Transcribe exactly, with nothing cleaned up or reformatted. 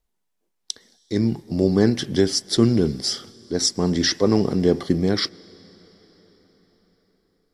Im Moment des Zündens lässt man die Spannung an der Primärspule